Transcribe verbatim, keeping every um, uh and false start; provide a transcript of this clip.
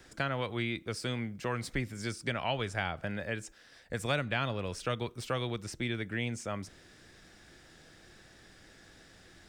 It's kind of what we assume Jordan Spieth is just going to always have, and it's it's let him down a little. Struggle struggle with the speed of the green some.